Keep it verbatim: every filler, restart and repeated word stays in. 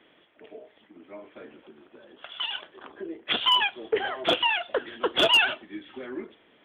Oh, he was rather famous in his day. Look at it. Square root.